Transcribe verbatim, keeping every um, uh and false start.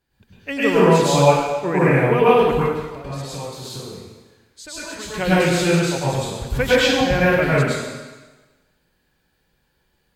either on-site or in our well-equipped bus-side facility. Self-Electric Coaching Service offers a professional power coaching